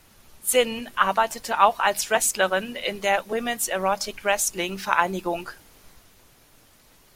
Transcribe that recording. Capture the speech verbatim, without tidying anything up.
Zinn arbeitete auch als Wrestlerin in der Women's Erotic Wrestling Vereinigung.